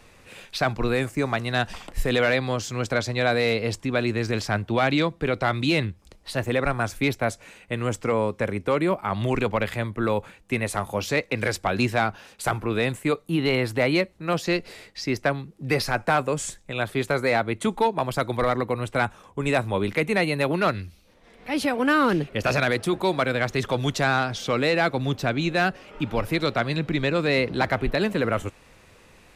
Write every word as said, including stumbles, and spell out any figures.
San Prudencio. Mañana celebraremos Nuestra Señora de Estíbaliz desde el santuario, pero también se celebran más fiestas en nuestro territorio. Amurrio, por ejemplo, tiene San José, en Respaldiza San Prudencio, y desde ayer no sé si están desatados en las fiestas de Avechuco. Vamos a comprobarlo con nuestra unidad móvil. ¿Qué tiene allí en Egunon? Estás en Avechuco, un barrio de Gasteiz con mucha solera, con mucha vida, y por cierto, también el primero de la capital en celebrar sus